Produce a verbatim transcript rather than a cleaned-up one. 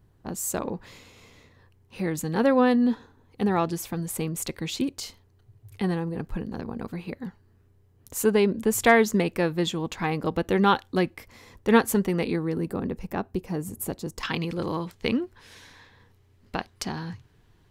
Uh, so here's another one, and they're all just from the same sticker sheet. And then I'm going to put another one over here. So they, the stars make a visual triangle, but they're not like, they're not something that you're really going to pick up because it's such a tiny little thing. But uh,